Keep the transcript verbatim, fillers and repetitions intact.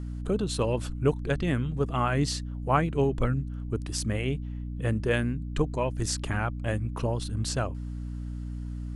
Kutuzov looked at him with eyes wide open with dismay, and then took off his cap and crossed himself.